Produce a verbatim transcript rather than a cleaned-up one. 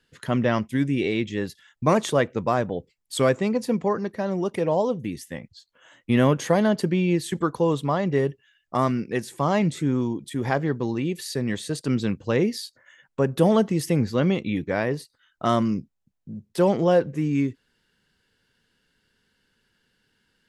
come down through the ages, much like the Bible. So I think it's important to kind of look at all of these things. You know, try not to be super closed-minded. Um, it's fine to to have your beliefs and your systems in place, but don't let these things limit you, guys. Um, don't let the